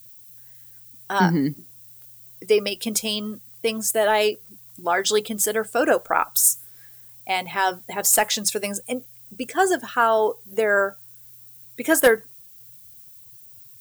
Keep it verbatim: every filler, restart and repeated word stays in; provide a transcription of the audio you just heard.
Uh, mm-hmm. They may contain things that I largely consider photo props and have, have sections for things. And because of how they're, because they're